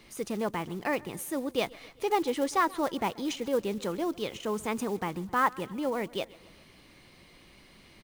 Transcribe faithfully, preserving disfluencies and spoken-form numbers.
四千六百零二点四五点；非半指数下挫一百一十六点九六点，收三千五百零八点六二点。